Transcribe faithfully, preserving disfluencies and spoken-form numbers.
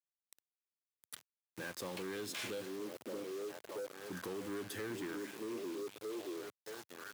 That's all there is to the, the gold-ribbed terrier.